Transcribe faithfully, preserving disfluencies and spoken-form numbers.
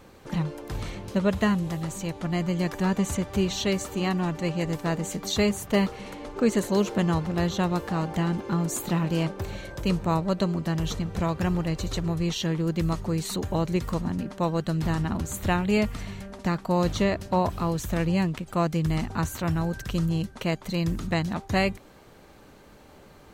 Dobar dan, danas je ponedjeljak dvadeset šesti januar dvije hiljade dvadeset šeste. koji se službeno obilježava kao Dan Australije. Tim povodom u današnjem programu reći ćemo više o ljudima koji su odlikovani povodom Dana Australije, također o Australijanki godine astronautkinji Catherine Bennell Pegg,